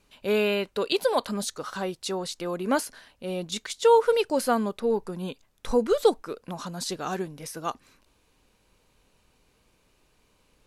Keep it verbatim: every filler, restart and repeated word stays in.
えーと、いつも楽しく拝聴しております。えー、塾長ふみこさんのトークに飛ぶ族の話があるんですが、